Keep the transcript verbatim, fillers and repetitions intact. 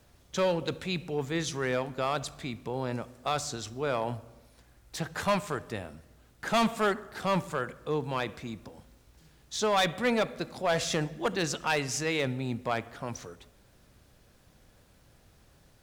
told the people of Israel, God's people, and us as well, to comfort them. Comfort, comfort, O my people. So I bring up the question, what does Isaiah mean by comfort?